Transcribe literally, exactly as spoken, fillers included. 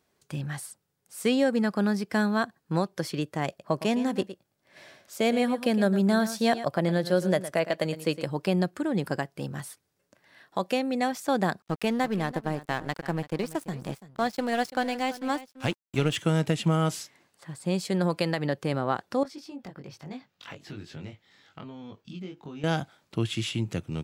ています。水曜日のこの時間はもっと知りたい保険ナビ。生命保険の見直しやお金の上手な使い方について保険のプロに伺っています。保険見直し相談、保険ナビのアドバイザー中亀照久さんです。今週もよろしくお願いします。はい、よろしくお願いいたします。さあ、先週の保険ナビのテーマは投資信託でしたね。はい、そうですよね。あのイデコや投資信託の